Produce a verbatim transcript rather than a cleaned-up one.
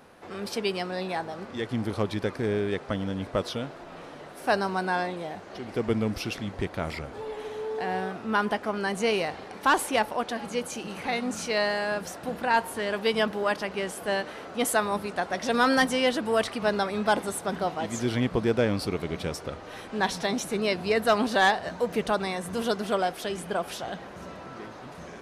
Siebieniem lnianym. Jak im wychodzi, tak jak pani na nich patrzy? Fenomenalnie. Czyli to będą przyszli piekarze. Mam taką nadzieję. Pasja w oczach dzieci i chęć współpracy, robienia bułeczek jest niesamowita. Także mam nadzieję, że bułeczki będą im bardzo smakować. I widzę, że nie podjadają surowego ciasta. Na szczęście nie. Wiedzą, że upieczone jest dużo, dużo lepsze i zdrowsze.